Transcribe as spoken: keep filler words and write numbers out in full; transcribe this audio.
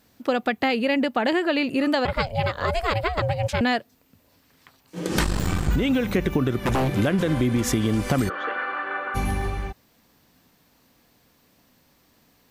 புறப்பட்ட இரண்டு படகுகளில் இருந்தவர்கள் என அதிகாரிகள் நம்புகின்றனர். நீங்கள் கேட்டுக்கொண்டிருப்பது லண்டன் பிபிசியின் தமிழ்.